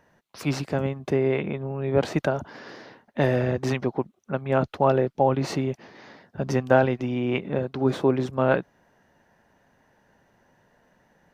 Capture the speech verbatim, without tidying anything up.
fisicamente in un'università, eh, ad esempio con la mia attuale policy aziendale di eh, due soli smart